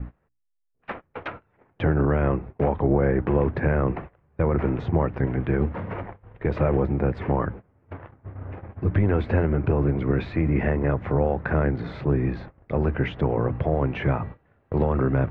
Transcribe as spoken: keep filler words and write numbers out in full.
Turn around, walk away, blow town. That would have been the smart thing to do. Guess I wasn't that smart. Lupino's tenement buildings were a seedy hangout for all kinds of sleaze. A liquor store, a pawn shop, a laundromat